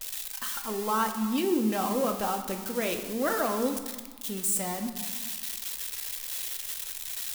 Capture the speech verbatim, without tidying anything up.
"A lot you know about the great world," he said.